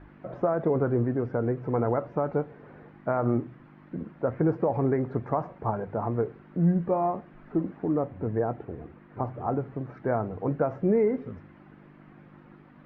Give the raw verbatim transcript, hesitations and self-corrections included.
Webseite. Unter dem Video ist ja ein Link zu meiner Webseite. Ähm, da findest du auch einen Link zu Trustpilot. Da haben wir über fünfhundert Bewertungen. Fast alle fünf Sterne. Und das nicht,